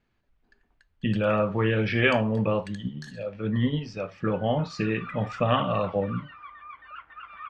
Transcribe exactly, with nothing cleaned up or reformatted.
Il a voyagé en Lombardie, à Venise, à Florence et enfin à Rome.